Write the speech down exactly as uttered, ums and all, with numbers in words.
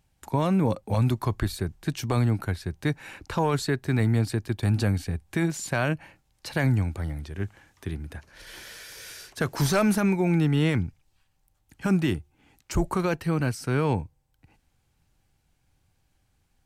권, 원두커피 세트, 주방용 칼 세트, 타월 세트, 냉면 세트, 된장 세트, 쌀, 차량용 방향제를 드립니다. 자, 구삼삼공님이 현디, 조카가 태어났어요.